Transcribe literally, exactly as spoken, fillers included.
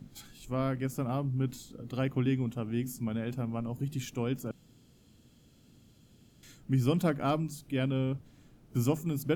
ich war gestern Abend mit drei Kollegen unterwegs. Meine Eltern waren auch richtig stolz. Mich Sonntagabend gerne besoffen ins Bett